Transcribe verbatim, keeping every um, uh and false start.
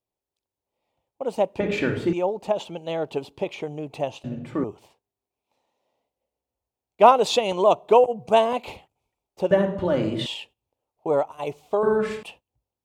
What does that picture? See, the Old Testament narratives picture New Testament truth. God is saying, look, go back to that place where I first